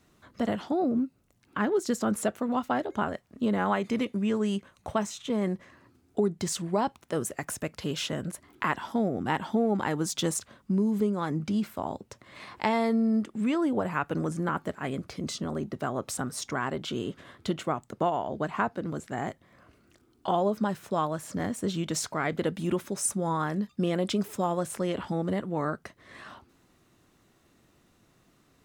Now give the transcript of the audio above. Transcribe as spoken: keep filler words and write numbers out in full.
But at home, I was just on Stepford autopilot. You know, I didn't really question or disrupt those expectations at home. At home, I was just moving on default. And really what happened was not that I intentionally developed some strategy to drop the ball. What happened was that all of my flawlessness, as you described it, a beautiful swan, managing flawlessly at home and at work,